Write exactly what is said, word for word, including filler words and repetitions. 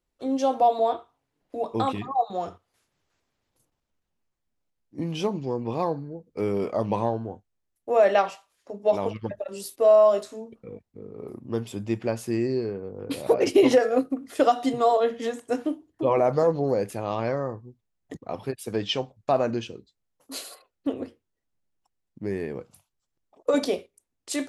une jambe en moins ou un Ok. bras en moins. Une jambe ou un bras en moins? Euh, un bras en moins, Ouais, large, pour pouvoir continuer largement. à faire du sport et tout. Euh, même se déplacer. euh, à- Oui, j'avoue, plus rapidement, juste. Dans la main, bon, elle sert à rien. Après, ça va être chiant pour pas mal de choses. Oui. Mais ouais. Ok. Tu